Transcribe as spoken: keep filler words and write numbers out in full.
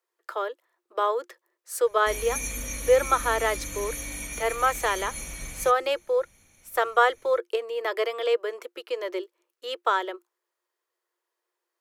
ഖോൽ, ബൗധ്, സുബാല്യ, ബിർ മഹാരാജ്പൂർ, ധർമാസാല, സോനെപൂർ, സംബാൽപൂർ എന്നീ നഗരങ്ങളെ ബന്ധിപ്പിക്കുന്നതിൽ ഈ പാലം